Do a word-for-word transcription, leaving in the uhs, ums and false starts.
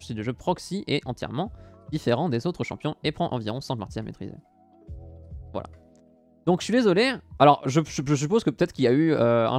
style de jeu proxy est entièrement différent des autres champions et prend environ cent parties à maîtriser. Voilà. Donc je suis désolé. Alors je, je, je suppose que peut-être qu'il y a eu euh, un